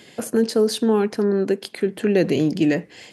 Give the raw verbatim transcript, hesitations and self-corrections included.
Aslında çalışma ortamındaki kültürle de ilgili.